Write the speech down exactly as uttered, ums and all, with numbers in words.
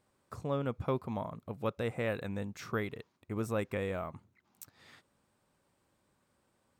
clone a Pokemon of what they had and then trade it. It was like a um